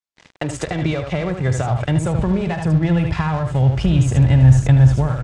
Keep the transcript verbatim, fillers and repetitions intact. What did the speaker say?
and, and be okay with yourself. And so for me, that's a really powerful piece in, in, this, in this work.